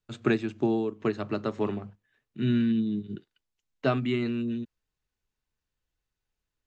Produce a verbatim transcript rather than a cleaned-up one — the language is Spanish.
los precios por, por esa plataforma. Mm, también